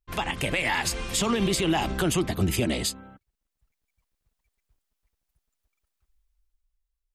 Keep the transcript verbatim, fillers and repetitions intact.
Para que veas. Solo en Vision Lab. Consulta condiciones.